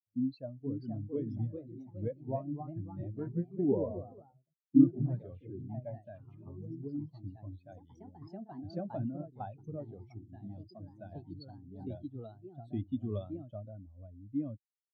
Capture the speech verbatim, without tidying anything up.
冰箱或者是冷柜里面 ，Red wine can never be cool。因为葡萄酒是应该在常温情况下饮用。相反呢，白葡萄酒是一定要放在冰箱里面的。所以记住了，招待老外一定要。